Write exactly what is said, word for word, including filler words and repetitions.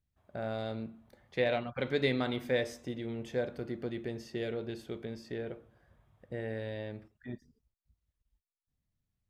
Ehm, cioè erano proprio dei manifesti di un certo tipo di pensiero, del suo pensiero. Ehm, quindi-